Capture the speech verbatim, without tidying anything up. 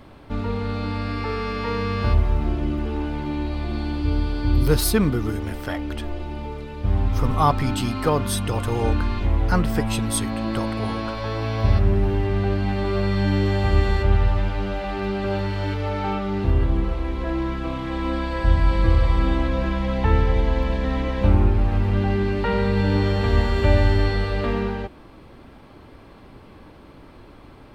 The Simba Room Effect, from r p g gods dot org and fiction suit dot org.